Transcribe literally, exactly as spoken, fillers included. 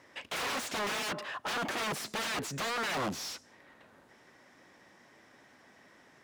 casting out unclean spirits, demons.